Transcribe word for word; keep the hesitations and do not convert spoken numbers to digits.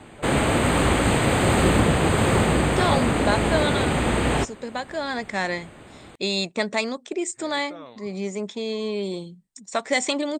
Então, bacana. Super bacana, cara. E tentar ir no Cristo, É, né? então. Dizem que. Só que é sempre muito